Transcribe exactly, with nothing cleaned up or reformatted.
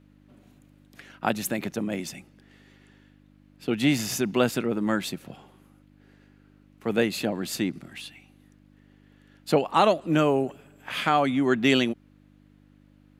I just think it's amazing. So Jesus said, blessed are the merciful, for they shall receive mercy. So I don't know how you are dealing